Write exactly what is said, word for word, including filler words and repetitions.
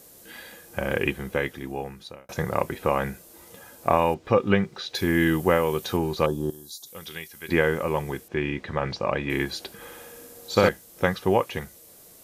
uh, even vaguely warm, so I think that'll be fine. I'll put links to where all the tools I used underneath the video, along with the commands that I used. So, thanks for watching.